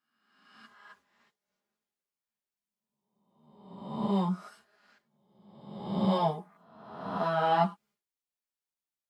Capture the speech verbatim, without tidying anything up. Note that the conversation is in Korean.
어, 어, 아,